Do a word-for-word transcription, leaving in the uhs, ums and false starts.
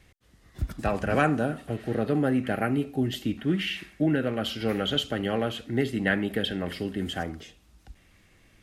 D'altra banda, el corredor mediterrani constituïx una de les zones espanyoles més dinàmiques en els últims anys.